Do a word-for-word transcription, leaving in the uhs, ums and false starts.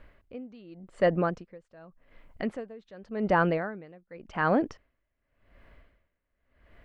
"Indeed," said Monte Cristo. "And so those gentlemen down there are men of great talent?"